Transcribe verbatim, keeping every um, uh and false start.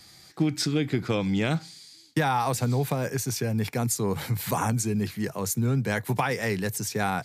gut zurückgekommen, ja? Ja, aus Hannover ist es ja nicht ganz so wahnsinnig wie aus Nürnberg. Wobei, ey, letztes Jahr